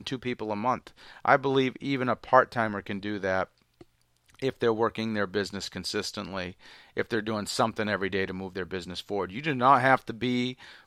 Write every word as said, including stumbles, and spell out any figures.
two people a month. I believe even a part-timer can do that if they're working their business consistently, if they're doing something every day to move their business forward. You do not have to be